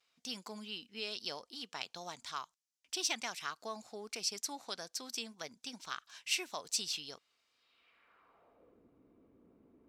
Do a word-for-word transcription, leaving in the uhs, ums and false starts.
订公寓约有一百多万套。这项调查关乎这些租户的租金稳定法是否继续有